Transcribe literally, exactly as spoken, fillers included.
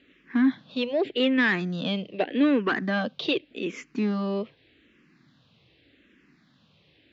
Huh? He moved in lah in the end. But no, but the kid is still...